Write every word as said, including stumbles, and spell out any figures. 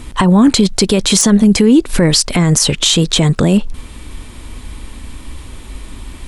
I wanted to get you something to eat first, answered she gently.